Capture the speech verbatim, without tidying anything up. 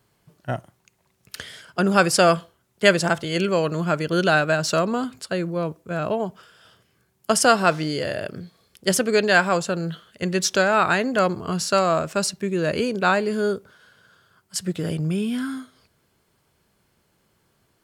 Ja. Og nu har vi så, det har vi så haft i elleve år, nu har vi ridlejr hver sommer, tre uger hver år. Og så har vi, øh, ja, så begyndte jeg at have sådan en lidt større ejendom, og så først så byggede jeg en lejlighed, og så byggede jeg en mere.